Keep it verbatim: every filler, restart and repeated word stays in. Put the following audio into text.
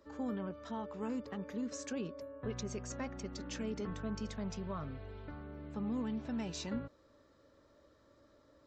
corner of Park Road and Kloof Street, which is expected to trade in twenty twenty-one. For more information,